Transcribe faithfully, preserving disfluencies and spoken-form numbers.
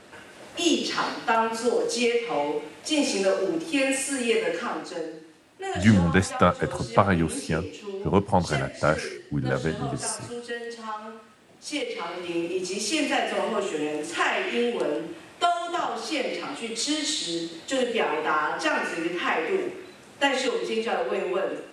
一场当作街头进行了五天四夜的抗争。Dû mon destin être pareil au sien, je reprendrai la tâche où il l'avait laissée. 苏贞昌、谢长廷以及现在总统候选人蔡英文都到现场去支持，就是表达这样子一个态度。但是我们今天就要问一问。